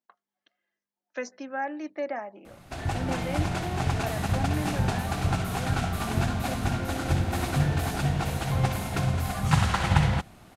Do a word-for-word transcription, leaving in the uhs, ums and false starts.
Festival literario, un evento para conmemorar